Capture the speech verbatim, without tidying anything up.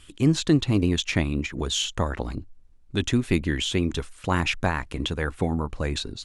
The instantaneous change was startling. The two figures seemed to flash back into their former places.